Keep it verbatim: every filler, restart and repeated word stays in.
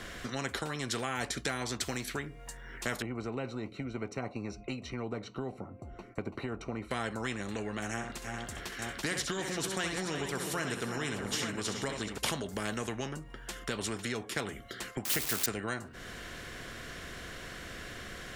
One occurring in July two thousand twenty-three, after he was allegedly accused of attacking his eighteen-year-old ex-girlfriend at the Pier twenty-five Marina in Lower Manhattan. The ex-girlfriend was playing Uno with her friend at the marina when she was abruptly pummeled by another woman that was with Vio Kelly, who kicked her to the ground.